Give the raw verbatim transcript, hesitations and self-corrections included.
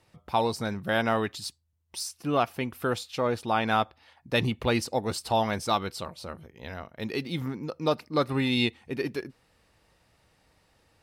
Paulsen and Werner, which is still, I think, first choice lineup. Then he plays Augustin and Sabitzer, sort of, you know, and it even not not really. It, it, it